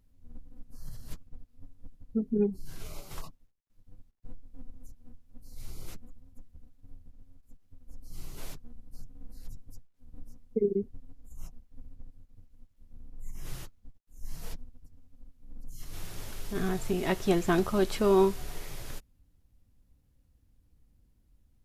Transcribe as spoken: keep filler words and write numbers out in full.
Ujú. Sí. Ah, sí, aquí el sancocho.